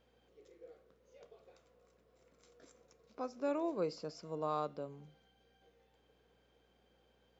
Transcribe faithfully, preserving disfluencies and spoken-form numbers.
поздоровайся с владом